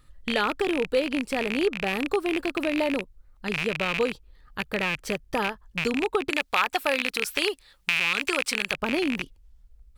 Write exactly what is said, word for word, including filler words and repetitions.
Locker ఉపయోగించాలని bank వెనుకకు వెళ్ళాను, అయ్యబాబోయ్! అక్కడ ఆ చెత్త, దుమ్ము కొట్టిన పాత ఫైళ్లు చూస్తే వాంతి వచ్చినంత పనయింది.